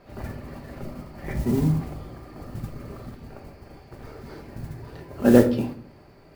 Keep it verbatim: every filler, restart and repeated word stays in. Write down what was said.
Olha aqui.